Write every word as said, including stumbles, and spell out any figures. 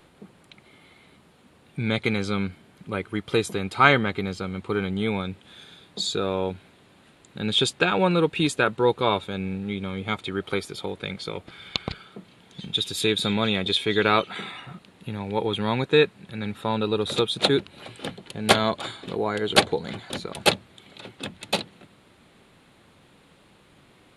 mechanism, like replace the entire mechanism and put in a new one. So, and it's just that one little piece that broke off, and you know, you have to replace this whole thing. So just to save some money, I just figured out, you know, what was wrong with it, and then found a little substitute, and now the wires are pulling. So